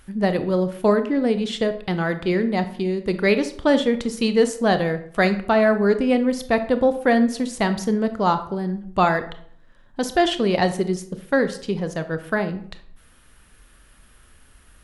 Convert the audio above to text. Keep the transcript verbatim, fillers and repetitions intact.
that it will afford your ladyship and our dear nephew the greatest pleasure to see this letter, franked by our worthy and respectable friend Sir Sampson Maclaughlan, Bart, especially as it is the first he has ever franked.